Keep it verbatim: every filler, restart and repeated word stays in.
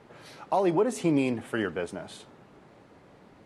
Ali, what does he mean for your business?